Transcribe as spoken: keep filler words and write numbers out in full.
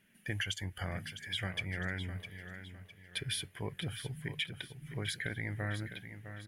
The interesting part is writing your own to support a full-featured voice coding environment.